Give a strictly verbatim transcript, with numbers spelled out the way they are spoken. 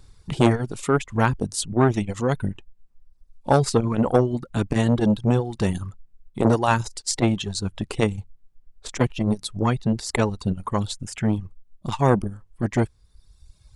Here the first rapids worthy of record. Also an old abandoned mill dam, in the last stages of decay, stretching its whitened skeleton across the stream, a harbor for drift.